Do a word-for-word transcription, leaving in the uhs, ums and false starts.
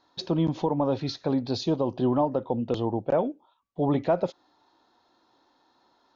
Aquest un informe de fiscalització del Tribunal de Comptes Europeu publicat a